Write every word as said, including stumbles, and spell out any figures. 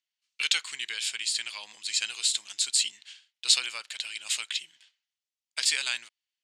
Ritter Kunibert verließ den Raum, um sich seine Rüstung anzuziehen. Das holde Weib Katharina folgte ihm. Als sie allein war,